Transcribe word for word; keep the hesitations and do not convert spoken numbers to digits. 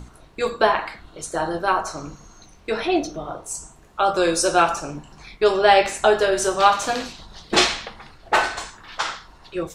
Your back is that of Aten. Your handparts are those of Aten. Your legs are those of Aten. Your